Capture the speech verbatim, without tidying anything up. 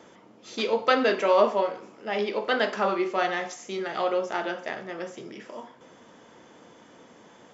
he open the drawer for like he open the cupboard before and I've seen like all those others that I've never seen before